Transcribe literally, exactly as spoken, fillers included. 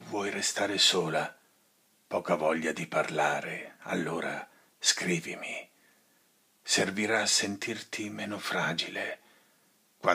Vuoi restare sola? Poca voglia di parlare, allora scrivimi. Servirà a sentirti meno fragile.